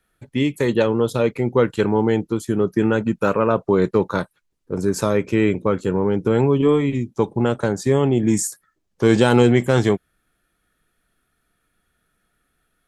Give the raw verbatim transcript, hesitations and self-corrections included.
practica y ya uno sabe que en cualquier momento, si uno tiene una guitarra, la puede tocar. Entonces sabe que en cualquier momento vengo yo y toco una canción y listo. Entonces ya no es mi canción